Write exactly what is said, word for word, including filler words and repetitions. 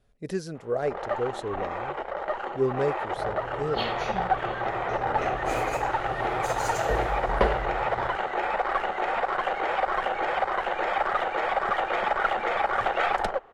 It isn't right to go so loud. You'll make yourself ill.